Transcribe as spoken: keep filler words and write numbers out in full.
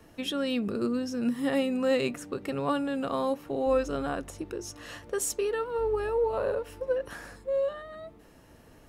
usually moves and hind legs but can run on all fours on not the speed of a werewolf.